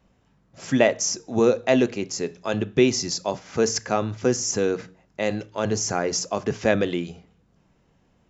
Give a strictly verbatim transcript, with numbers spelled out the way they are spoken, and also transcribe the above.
Flats were allocated on the basis of first come first served and on the size of the family